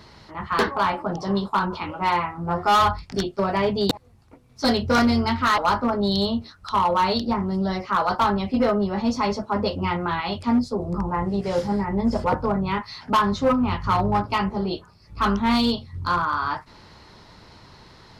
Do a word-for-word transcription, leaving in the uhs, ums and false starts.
นะคะปลายขนจะมีความแข็งแรงแล้วก็ดีดตัวได้ดีส่วนอีกตัวหนึ่งนะคะว่าตัวนี้ขอไว้อย่างหนึ่งเลยค่ะว่าตอนนี้พี่เบลมีไว้ให้ใช้เฉพาะเด็กงานไม้ขั้นสูงของร้านบีเบลเท่านั้นเนื่องจากว่าตัวนี้บางช่วงเนี่ยเขางดการผลิตทำให้